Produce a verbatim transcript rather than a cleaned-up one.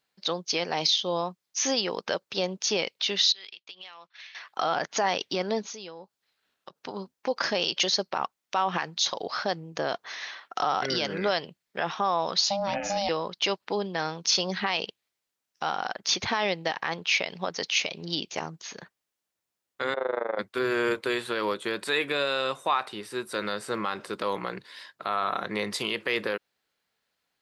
总结来说，自由的边界就是一定要呃，在言论自由不不可以就是包包含仇恨的呃言论，然后新闻自由就不能侵害呃其他人的安全或者权益这样子。呃，对对对，所以我觉得这个话题是真的是蛮值得我们呃年轻一辈的